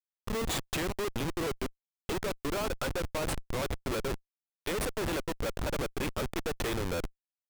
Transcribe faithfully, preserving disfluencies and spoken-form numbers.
Fruits Chembur link road ఇంకా దురాడ్ under pass ప్రాజెక్టులను దేశ ప్రజలకు ప్రధానమంత్రి అంకితం చేయనున్నారు.